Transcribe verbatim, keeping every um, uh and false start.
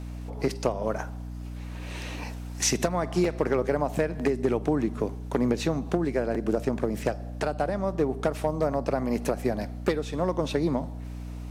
esto ahora. Si estamos aquí es porque lo queremos hacer desde lo público, con inversión pública de la Diputación Provincial. Trataremos de buscar fondos en otras administraciones, pero si no lo conseguimos,